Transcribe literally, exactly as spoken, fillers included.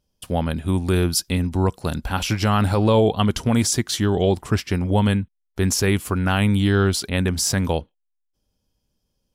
woman who lives in Brooklyn. Pastor John, hello. I'm a twenty-six-year-old Christian woman, been saved for nine years, and am single.